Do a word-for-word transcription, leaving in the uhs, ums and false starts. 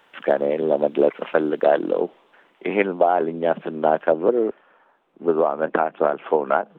ምስጋናዬን ለመግለጽ እፈልጋለሁ። ይህን በዓል እኛ ስናከብር ብዙ ዓመታት አልፈውናል።